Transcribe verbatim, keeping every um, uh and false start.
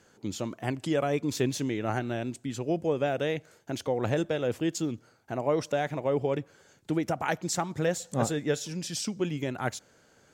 som han giver dig ikke en centimeter. Han, han spiser rugbrød hver dag, han skovler halvballer i fritiden, han er røvstærk, han er røvhurtig. Du ved, der er bare ikke den samme plads. Altså, jeg synes i Superligaen,